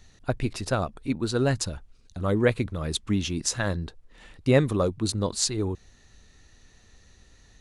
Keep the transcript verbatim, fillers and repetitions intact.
I picked it up. It was a letter, and I recognized Brigitte's hand. The envelope was not sealed.